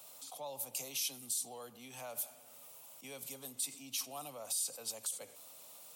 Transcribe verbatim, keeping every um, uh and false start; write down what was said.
qualifications, Lord, you have you have given to each one of us as expectations.